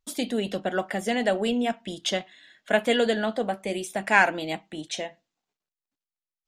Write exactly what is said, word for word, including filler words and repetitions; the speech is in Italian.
sostituito per l'occasione da Winnie Appice, fratello del noto batterista Carmine Appice.